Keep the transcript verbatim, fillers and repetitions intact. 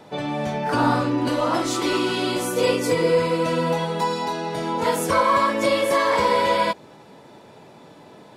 Komm nur und schließ die Tür, das Wort dieser